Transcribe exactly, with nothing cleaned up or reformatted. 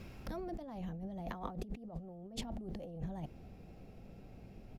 เอ้าไม่เป็นไรค่ะไม่เป็นไรเอาเอาที่พี่บอกหนูไม่ชอบดูตัวเองเท่าไหร่